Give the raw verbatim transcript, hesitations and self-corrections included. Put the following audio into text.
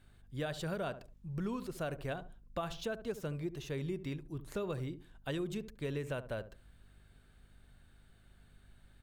या शहरात ब्लूज सारख्या पाश्चात्य संगीत शैलीतील उत्सवही आयोजित केले जातात.